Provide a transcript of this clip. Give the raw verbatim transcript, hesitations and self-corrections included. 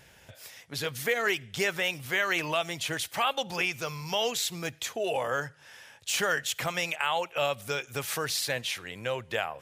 It was a very giving, very loving church, probably the most mature church coming out of the, the first century, no doubt.